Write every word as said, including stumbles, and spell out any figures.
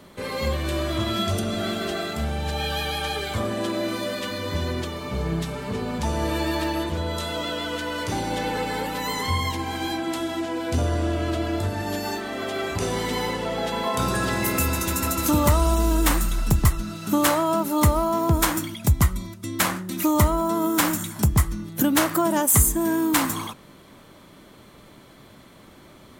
Coração,